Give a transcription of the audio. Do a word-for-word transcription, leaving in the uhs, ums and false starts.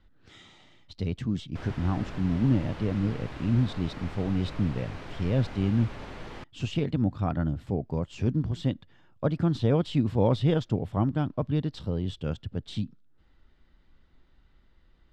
Status i Københavns Kommune er dermed, at Enhedslisten får næsten hver fjerde stemme, Socialdemokraterne får godt sytten procent, og de konservative får også her stor fremgang og bliver det tredje største parti.